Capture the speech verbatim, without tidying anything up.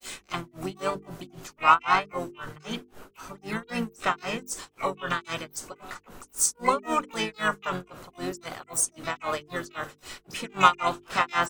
and will be dry overnight, clearing skies overnight as well. Slow to clear from the Palooza L C Valley. Here's our computer model forecast.